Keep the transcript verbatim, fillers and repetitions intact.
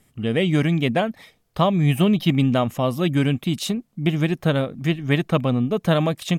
ve yörüngeden tam yüz on iki binden fazla görüntü için bir veri tara bir veri tabanında taramak için